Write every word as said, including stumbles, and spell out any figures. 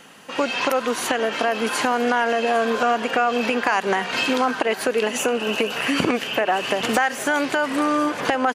Cu produsele tradiționale, adică din carne. Numai prețurile sunt un pic perate, dar sunt pe măsură.